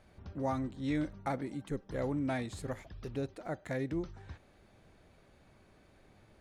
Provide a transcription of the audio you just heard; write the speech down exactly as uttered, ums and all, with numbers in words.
ዋንግ ይ ኣብ ኢትዮጵያውን ናይ ስራሕ ዕደት ኣካይዱ